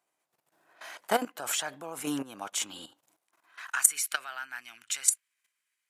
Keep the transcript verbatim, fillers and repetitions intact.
Tento však bol výnimočný. Asistovala na ňom čest